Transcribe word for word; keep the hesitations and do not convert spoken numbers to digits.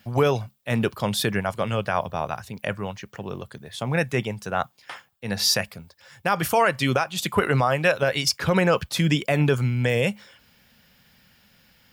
will end up considering. I've got no doubt about that. I think everyone should probably look at this. So I'm going to dig into that in a second. Now, before I do that, just a quick reminder that it's coming up to the end of May.